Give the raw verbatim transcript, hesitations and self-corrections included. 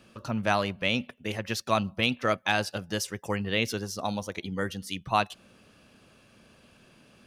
Silicon Valley Bank. They have just gone bankrupt as of this recording today. So this is almost like an emergency podcast.